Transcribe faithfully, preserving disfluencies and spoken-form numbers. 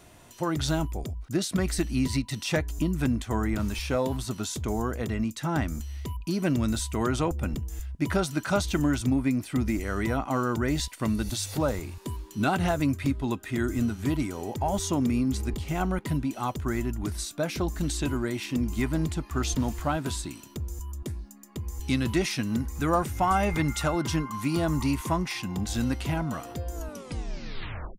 For example, this makes it easy to check inventory on the shelves of a store at any time, even when the store is open, because the customers moving through the area are erased from the display. Not having people appear in the video also means the camera can be operated with special consideration given to personal privacy. In addition, there are five intelligent V M D functions in the camera.